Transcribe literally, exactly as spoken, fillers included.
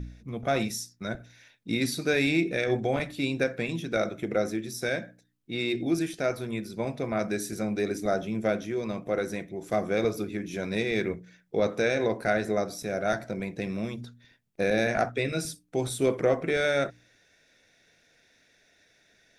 no país, né? E isso daí, é, o bom é que independe da- do que o Brasil disser, e os Estados Unidos vão tomar a decisão deles lá de invadir ou não, por exemplo, favelas do Rio de Janeiro, ou até locais lá do Ceará, que também tem muito, é apenas por sua própria